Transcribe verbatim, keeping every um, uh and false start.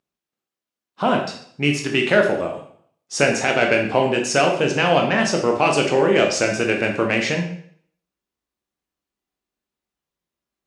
Hunt needs to be careful, though, since Have I Been Pwned itself is now a massive repository of sensitive information.